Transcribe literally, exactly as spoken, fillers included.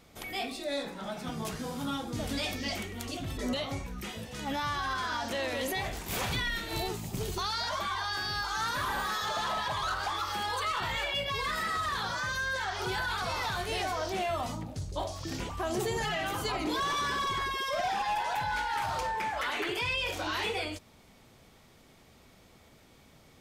네. 동시에 다 같이 한번 표 하나, 둘, 셋. 네, 네. 네. 하나, 둘, 셋. 당신은 엠씨입니다. 아, 이래, 아니네.